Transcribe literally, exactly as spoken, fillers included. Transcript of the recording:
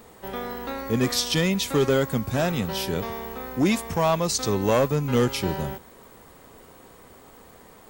In exchange for their companionship, we've promised to love and nurture them.